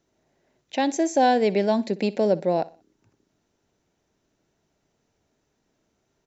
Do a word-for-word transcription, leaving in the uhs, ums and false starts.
chances are they belong to people abroad